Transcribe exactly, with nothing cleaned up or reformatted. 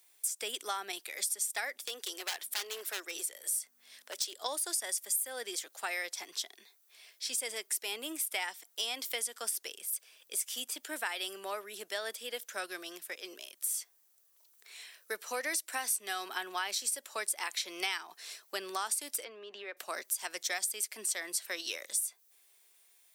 state lawmakers to start thinking about funding for raises, but she also says facilities require attention. She says expanding staff and physical space is key to providing more rehabilitative programming for inmates. Reporters press Noem on why she supports action now, when lawsuits and media reports have addressed these concerns for years.